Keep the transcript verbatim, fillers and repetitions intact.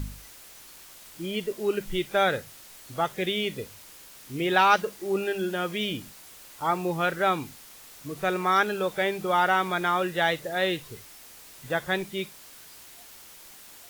ईद उल फितर, बकरीद, मिलाद उन नबी आ मुहर्रम मुसलमान लोकनि द्वारा मनाओल जाइत अछि, जखन कि